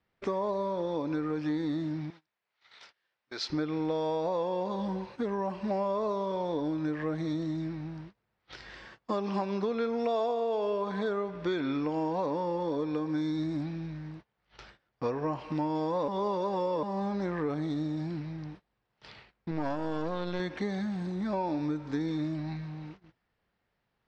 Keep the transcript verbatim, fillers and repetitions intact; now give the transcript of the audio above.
الشيطان الرجيم بسم الله الرحمن الرحيم الحمد لله رب العالمين الرحمن الرحيم مالك يوم الدين